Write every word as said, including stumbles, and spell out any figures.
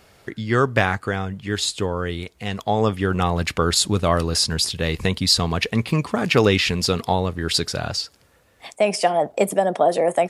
your background, your story, and all of your knowledge bursts with our listeners today. Thank you so much. And congratulations on all of your success. Thanks, John. It's been a pleasure. Thanks.